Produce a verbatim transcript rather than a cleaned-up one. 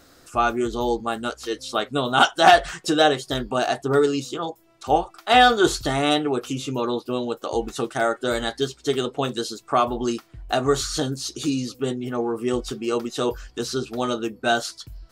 five years old, my nuts itch. Like, no, not that to that extent, but at the very least, you know, talk. I understand what Kishimoto's doing with the Obito character, and at this particular point, this is probably, ever since he's been, you know, revealed to be Obito, this is one of the best